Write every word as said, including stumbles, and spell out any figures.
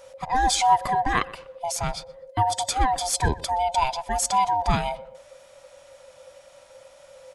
"At last you have come back," he said. "I was determined to stop till you did if I stayed all day."